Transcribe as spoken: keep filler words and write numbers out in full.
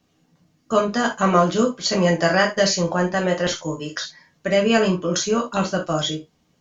Compta amb aljub semienterrat de cinquanta metres cúbics, previ a la impulsió als depòsits.